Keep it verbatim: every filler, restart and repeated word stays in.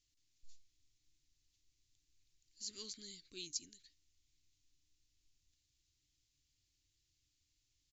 звездный поединок